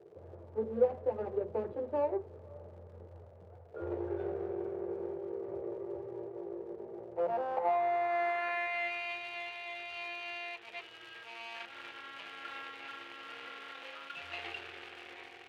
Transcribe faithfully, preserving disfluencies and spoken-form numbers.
Would you like to have your fortune told?